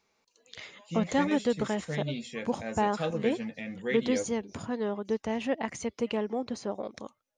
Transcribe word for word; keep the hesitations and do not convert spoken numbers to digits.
Au terme de brefs pourparlers, le deuxième preneur d'otages accepte également de se rendre.